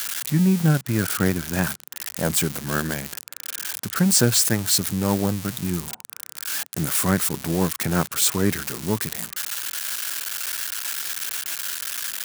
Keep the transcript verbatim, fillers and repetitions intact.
"You need not be afraid of that," answered the mermaid. "The princess thinks of no one but you, and the frightful dwarf cannot persuade her to look at him."